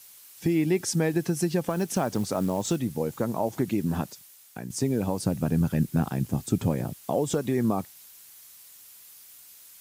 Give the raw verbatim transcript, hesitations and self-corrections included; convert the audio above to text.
Felix meldete sich auf eine Zeitungsannonce, die Wolfgang aufgegeben hat. Ein Singlehaushalt war dem Rentner einfach zu teuer. Außerdem mag